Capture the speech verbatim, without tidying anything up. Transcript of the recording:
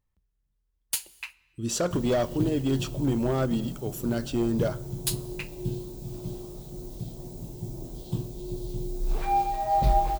bisatu byakuna eby'ekikumi mu abiri ofuna kyenda.